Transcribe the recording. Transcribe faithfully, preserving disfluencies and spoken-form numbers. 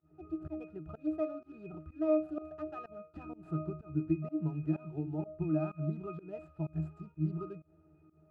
Tout près avec le premier salon du livre Plume à la source à Valeron. quarante-cinq auteurs de B D, manga, romans, polars, livres jeunesse, fantastiques, livres de...